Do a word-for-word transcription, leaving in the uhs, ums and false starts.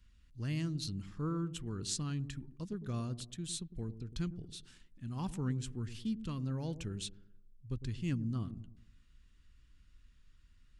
Lands and herds were assigned to other gods to support their temples, and offerings were heaped on their altars, but to him none.